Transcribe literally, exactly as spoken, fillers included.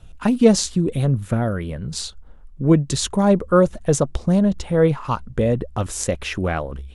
I guess you Anvarians would describe Earth as a planetary hotbed of sexuality.